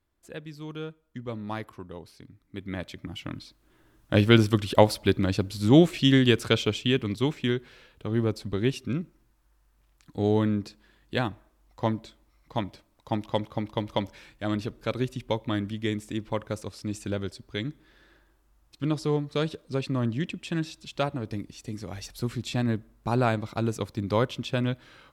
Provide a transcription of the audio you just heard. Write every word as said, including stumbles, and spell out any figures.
Episode über Microdosing mit Magic Mushrooms. Ich will das wirklich aufsplitten, weil ich habe so viel jetzt recherchiert und so viel darüber zu berichten. Und ja, kommt, kommt, kommt, kommt, kommt, kommt, kommt. Ja, man, ich habe gerade richtig Bock, meinen VGains.de Podcast aufs nächste Level zu bringen. Ich bin noch so, soll ich, soll ich einen neuen YouTube-Channel starten? Aber ich denke ich denk so, ah, ich habe so viel Channel, baller einfach alles auf den deutschen Channel.